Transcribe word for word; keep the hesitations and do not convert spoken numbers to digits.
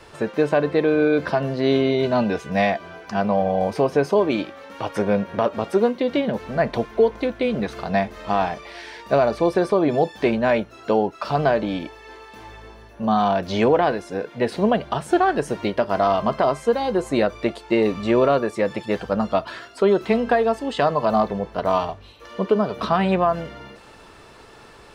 設定されてる感じなんですね。あの創生装備抜群、抜群って言っていいの？何？特攻って言っていいんですかね。はい。だから創生装備持っていないとかなり、まあ、ジオラーデス。で、その前にアスラーデスっていたから、またアスラーデスやってきて、ジオラーデスやってきてとか、なんか、そういう展開が少しあるのかなと思ったら、本当なんか簡易版